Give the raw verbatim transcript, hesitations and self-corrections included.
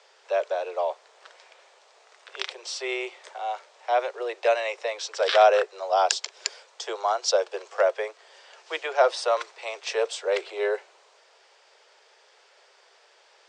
that bad at all. You can see, uh, haven't really done anything since I got it in the last two months. I've been prepping. We do have some paint chips right here.